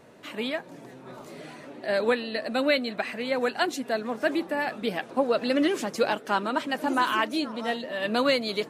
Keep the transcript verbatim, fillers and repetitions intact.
البحرية والمواني البحرية والأنشطة المرتبطة بها. هو لما نجمش نعطيو أرقام، ما احنا ثم عديد من المواني اللي